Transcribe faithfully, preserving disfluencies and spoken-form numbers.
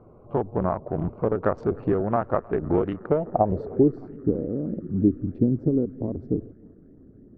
sau până acum, fără ca să fie una categorică, am spus că deficiențele par să